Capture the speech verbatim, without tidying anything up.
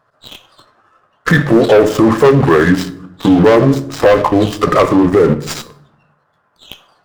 People also fundraise through runs, cycles and other events.